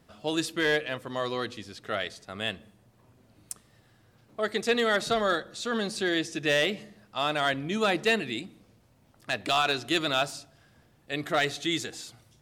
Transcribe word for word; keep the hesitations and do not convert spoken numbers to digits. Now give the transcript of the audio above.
Holy Spirit, and from our Lord Jesus Christ. Amen. We're continuing our summer sermon series today on our new identity that God has given us in Christ Jesus.